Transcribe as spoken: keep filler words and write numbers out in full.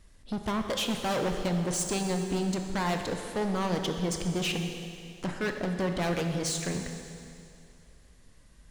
He thought that she felt with him the sting of being deprived of full knowledge of his condition, the hurt of their doubting his strength.